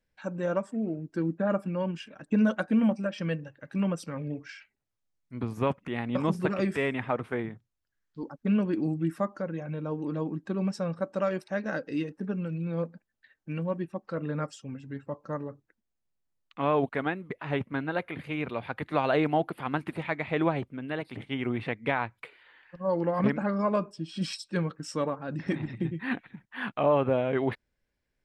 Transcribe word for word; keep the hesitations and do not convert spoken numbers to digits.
حد يعرفه وت- وتعرف ان هو مش اكنه اكنه ما طلعش منك، اكنه ما سمعهوش. بالظبط، يعني تاخد نصك برأيه في التاني حرفيا. اكنه بي... وبيفكر، يعني لو لو قلت له مثلا خدت رأيه في حاجة يعتبر ان هو ان هو بيفكر لنفسه مش بيفكر لك. اه، وكمان ب- هيتمنى لك الخير لو حكيت له على اي موقف عملت فيه حاجة حلوة، هيتمنى لك الخير ويشجعك. اه، ولو عملت فاهم. حاجة غلط يش- يشتمك الصراحة دي دي اه، ده